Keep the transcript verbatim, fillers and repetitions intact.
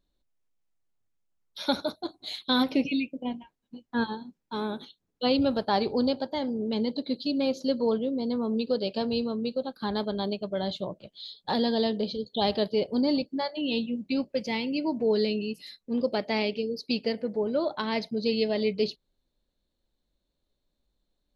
हाँ क्योंकि लेके जाना। हाँ हाँ। वही मैं बता रही हूँ उन्हें पता है मैंने तो क्योंकि मैं इसलिए बोल रही हूँ मैंने मम्मी को देखा मेरी मम्मी को ना खाना बनाने का बड़ा शौक है। अलग अलग डिशेस ट्राई करती है उन्हें लिखना नहीं है यूट्यूब पे जाएंगी वो बोलेंगी। उनको पता है कि वो स्पीकर पे बोलो आज मुझे ये वाली डिश